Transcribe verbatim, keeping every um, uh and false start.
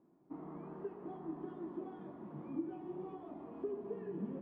C'est comme Joshua, vous allez voir, c'est